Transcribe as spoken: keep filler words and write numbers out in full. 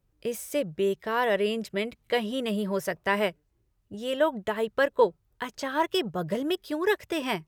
इससे बेकार अरेंजमेंट कहीं नहीं हो सकता है। ये लोग डायपर को अचार के बगल में क्यों रखते हैं?